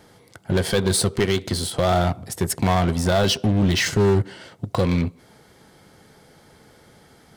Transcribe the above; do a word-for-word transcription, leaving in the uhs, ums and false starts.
le fait de s'opérer, que ce soit esthétiquement le visage ou les cheveux, ou comme